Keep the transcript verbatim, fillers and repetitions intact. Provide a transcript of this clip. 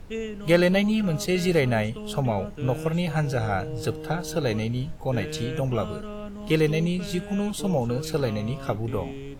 गेलेनायनि मोनसे जिरायनाय समाव नखरनि हान्जाहा जोबथा सोलायनायनि गनायथि दंब्लाबो गेलेनायनि जिखुनु समावनो सोलायनायनि खाबु दं।